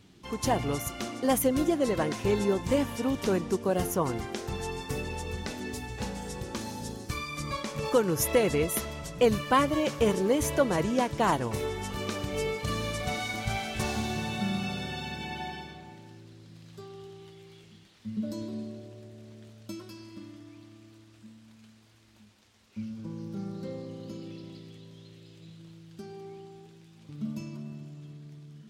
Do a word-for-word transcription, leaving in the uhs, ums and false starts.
Escucharlos, la semilla del Evangelio dé fruto en tu corazón. Con ustedes, el Padre Ernesto María Caro.